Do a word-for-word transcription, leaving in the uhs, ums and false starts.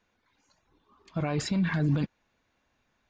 Ricin has been